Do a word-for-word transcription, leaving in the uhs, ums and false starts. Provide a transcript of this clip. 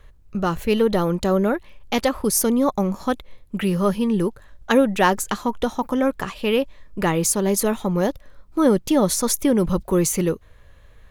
Buffalo ডাউনটাউনৰ এটা শোচনীয় অংশত গৃহহীন লোক আৰু ড্ৰাগছ আসক্তসকলৰ কাষেৰে গাড়ী চলাই যোৱাৰ সময়ত মই অতি অস্বস্তি অনুভৱ কৰিছিলোঁ।